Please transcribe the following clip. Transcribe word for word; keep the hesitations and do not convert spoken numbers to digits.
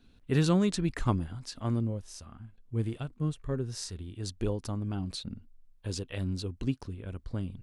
It is only to be come at on the north side, where the utmost part of the city is built on the mountain, as it ends obliquely at a plain.